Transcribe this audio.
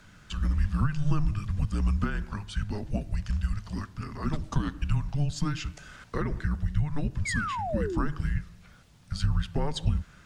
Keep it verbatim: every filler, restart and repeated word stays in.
are going to be very limited with them in bankruptcy about what we can do to collect that. I don't care if you do it in closed session. I don't care if we do it in open session, quite frankly. As irresponsibly